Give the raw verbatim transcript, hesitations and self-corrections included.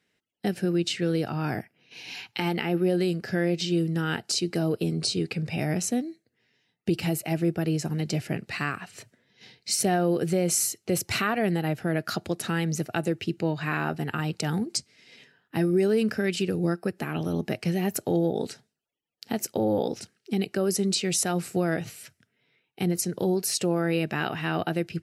of who we truly are. And I really encourage you not to go into comparison because everybody's on a different path. So this, this pattern that I've heard a couple times of other people have and I don't, I really encourage you to work with that a little bit because that's old. That's old. And it goes into your self-worth. And it's an old story about how other people